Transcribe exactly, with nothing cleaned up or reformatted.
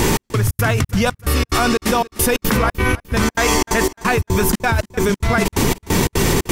with a sight. Yep, see underdog taste like the night. That's the height of his God-given plight.